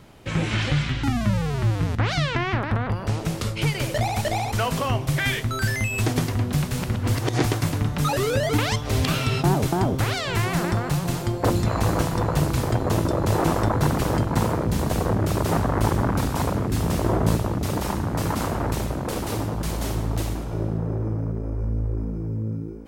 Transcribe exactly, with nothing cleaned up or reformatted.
Hit it. No come. Hit it. Ow, ow.